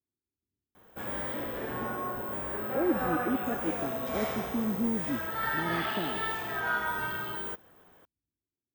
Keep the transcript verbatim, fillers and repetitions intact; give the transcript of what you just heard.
E ji ịkọpụta ọtụtụ ihe ubi mara Chad.